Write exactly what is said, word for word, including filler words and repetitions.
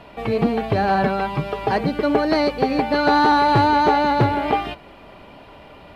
तेरी प्यार अज तुमले ईदवा